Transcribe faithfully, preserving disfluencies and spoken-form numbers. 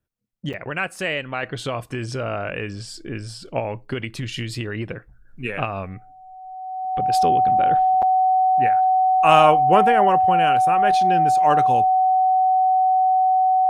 Yeah, we're not saying Microsoft is uh, is is all goody two shoes here either. Yeah. Um, but they're still looking better. Yeah. Uh, one thing I want to point out, it's not mentioned in this article,